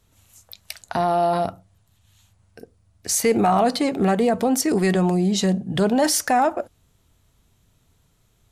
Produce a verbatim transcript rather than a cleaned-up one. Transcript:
A si málo ti mladí Japonci uvědomují, že dodneska